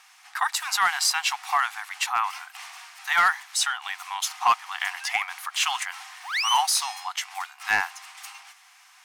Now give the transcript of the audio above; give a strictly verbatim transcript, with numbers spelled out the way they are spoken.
Cartoons are an essential part of every childhood. They are certainly the most popular entertainment for children, but also much more than that.